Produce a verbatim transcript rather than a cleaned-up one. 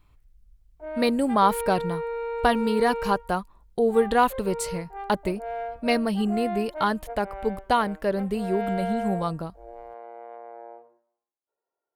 ਮੈਨੂੰ ਮਾਫ਼ ਕਰਨਾ, ਪਰ ਮੇਰਾ ਖਾਤਾ ਓਵਰਡ੍ਰਾਫਟ ਵਿੱਚ ਹੈ ਅਤੇ ਮੈਂ ਮਹੀਨੇ ਦੇ ਅੰਤ ਤੱਕ ਭੁਗਤਾਨ ਕਰਨ ਦੇ ਯੋਗ ਨਹੀਂ ਹੋਵਾਂਗਾ।